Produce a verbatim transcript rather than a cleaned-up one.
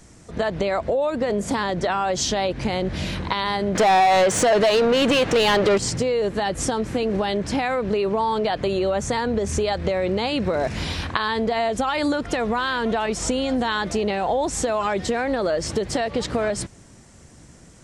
That their organs had uh, shaken, and uh, so they immediately understood that something went terribly wrong at the U S Embassy at their neighbor. And as I looked around, I seen that, you know, also our journalist, the Turkish correspondent,